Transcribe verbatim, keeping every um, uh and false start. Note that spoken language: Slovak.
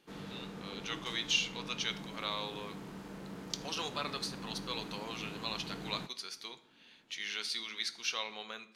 Djokovic od začiatku hral, možno mu paradoxne prospelo toho, že nemal až takú ľahkú cestu, čiže si už vyskúšal moment